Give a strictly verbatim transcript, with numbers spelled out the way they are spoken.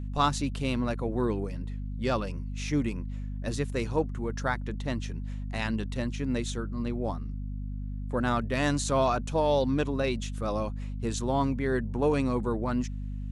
Posse came like a whirlwind, yelling, shooting, as if they hoped to attract attention, and attention they certainly won. For now Dan saw a tall, middle-aged fellow, his long beard blowing over one